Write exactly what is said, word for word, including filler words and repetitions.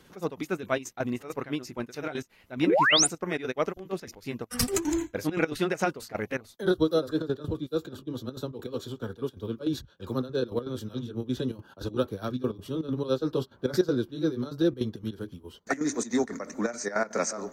Las autopistas del país, administradas por Caminos y Puentes Federales, también registraron alzas promedio de cuatro punto seis por ciento. Presumen reducción de asaltos carreteros. En respuesta a las quejas de transportistas que en las últimas semanas han bloqueado accesos carreteros en todo el país, el comandante de la Guardia Nacional, Guillermo Briceño, asegura que ha habido reducción del número de asaltos gracias al despliegue de más de veinte mil efectivos. Hay un dispositivo que en particular se ha trazado